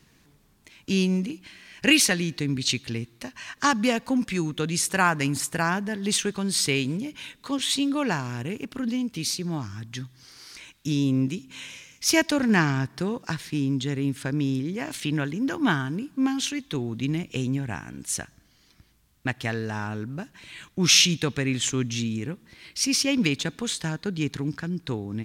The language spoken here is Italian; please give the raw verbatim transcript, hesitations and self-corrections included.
Indi, risalito in bicicletta, abbia compiuto di strada in strada le sue consegne con singolare e prudentissimo agio. Indi sia tornato a fingere in famiglia fino all'indomani mansuetudine e ignoranza, ma che all'alba, uscito per il suo giro, si sia invece appostato dietro un cantone